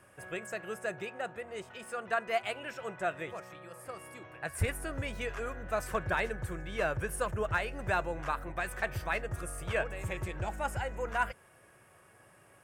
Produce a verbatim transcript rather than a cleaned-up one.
Springs größter Gegner bin ich, ich sondern der Englischunterricht. Boshi, you're so stupid. Erzählst du mir hier irgendwas von deinem Turnier? Willst doch nur Eigenwerbung machen, weil es kein Schwein interessiert. Fällt dir noch was ein, wonach